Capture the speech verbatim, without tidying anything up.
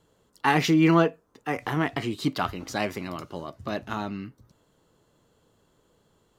Actually, you know what? I, I might actually keep talking because I have a thing I want to pull up. But um,